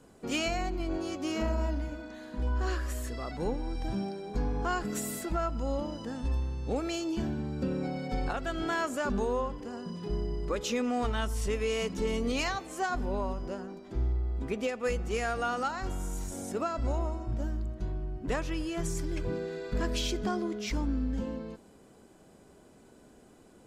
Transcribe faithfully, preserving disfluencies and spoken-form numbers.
День недели, ах, свобода, ах, свобода. У меня одна забота: почему на свете нет завода, где бы делалась свобода? Даже если, как считал ученый,